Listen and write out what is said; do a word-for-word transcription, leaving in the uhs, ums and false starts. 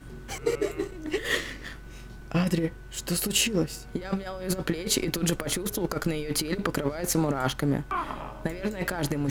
Адри, что случилось? Я обнял ее за плечи и тут же почувствовал, как на ее теле покрывается мурашками. Наверное, каждый мужчина